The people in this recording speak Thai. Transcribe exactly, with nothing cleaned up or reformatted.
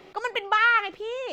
ก็มันเป็นบ้าไงพี่